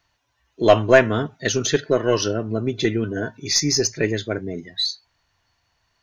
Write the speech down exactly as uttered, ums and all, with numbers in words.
L'emblema és un cercle rosa amb la mitja lluna i sis estrelles vermelles.